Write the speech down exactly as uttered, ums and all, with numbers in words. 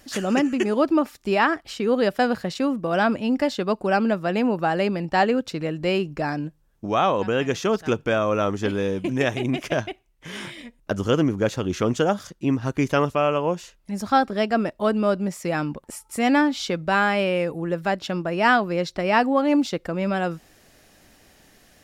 שלומד במהירות מפתיעה שיעור יפה וחשוב בעולם אינקה שבו כולם נבלים ובעלי מנטליות של ילדי גן. וואו, הרבה רגשות כלפי העולם של בני האינקה. את זוכרת המפגש הראשון שלך עם הקיסר נפל על הראש? אני זוכרת רגע מאוד מאוד מסוים. סצנה שבה אה, הוא לבד שם ביער ויש את היגוארים שקמים עליו